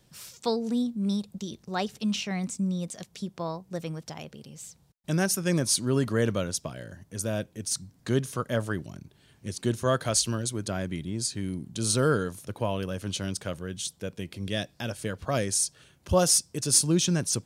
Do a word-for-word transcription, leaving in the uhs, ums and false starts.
fully meet the life insurance needs of people living with diabetes. And that's the thing that's really great about Aspire, is that it's good for everyone. It's good for our customers with diabetes who deserve the quality life insurance coverage that they can get at a fair price. Plus, it's a solution that supports